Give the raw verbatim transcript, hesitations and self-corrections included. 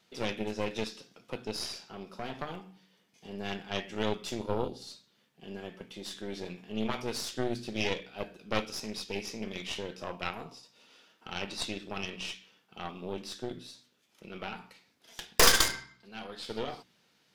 So what I did is I just put this um, clamp on, and then I drilled two holes, and then I put two screws in. And you want the screws to be at about the same spacing to make sure it's all balanced. Uh, I just use one inch um, wood screws from the back, and that works really well.